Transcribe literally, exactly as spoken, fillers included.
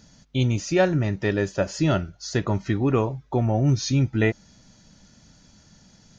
Inicialmente la estación se configuró como un simple